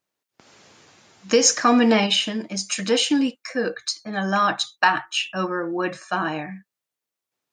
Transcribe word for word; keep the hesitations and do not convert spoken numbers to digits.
This combination is traditionally cooked in a large batch over a wood fire.